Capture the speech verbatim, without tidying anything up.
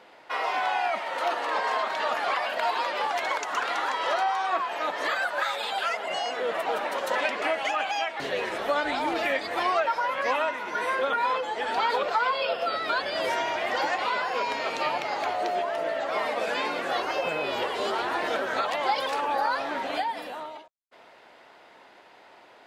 Buddy, you did good, buddy.